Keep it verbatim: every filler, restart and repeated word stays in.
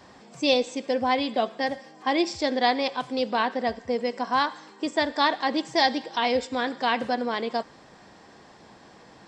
CHC प्रभारी doctor Harish Chandra ने अपनी बात रखते हुए कहा कि सरकार अधिक से अधिक आयुष्मान कार्ड बनवाने का